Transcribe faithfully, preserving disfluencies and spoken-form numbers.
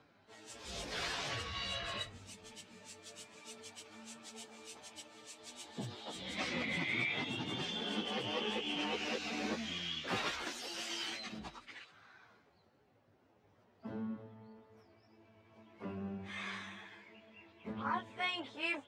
I think you've